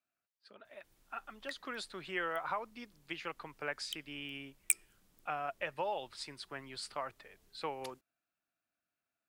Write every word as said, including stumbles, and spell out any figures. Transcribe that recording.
So uh, I'm just curious to hear, how did visual complexity uh, evolve since when you started? So